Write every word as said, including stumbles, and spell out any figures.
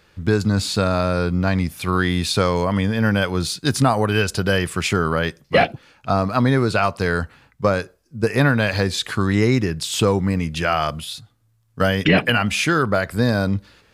business, uh, ninety-three. So, I mean, the internet was, it's not what it is today for sure. Right. Yeah. But, um, I mean, it was out there, but the internet has created so many jobs. Right. Yeah. And I'm sure back then